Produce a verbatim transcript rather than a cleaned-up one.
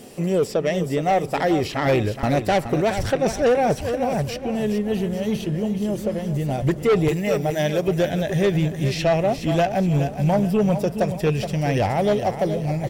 مية وسبعين دينار تعيش عائلة. أنا تعرف كل واحد خلص خيرات كل واحد شكون اللي نجم يعيش اليوم مية وسبعين دينار. بالتالي هنا أنا لابد أن هذه إشارة إلى أن منظومة التغطية الاجتماعية على الأقل